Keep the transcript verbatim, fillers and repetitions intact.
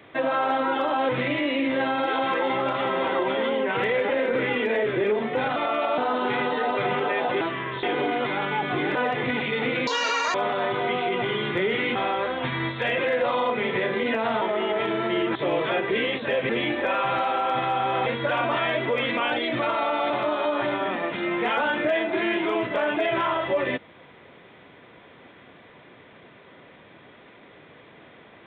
La vida que vive de un se le domine mira il suo servizio vita sta mai qui manima canta in tutta Napoli.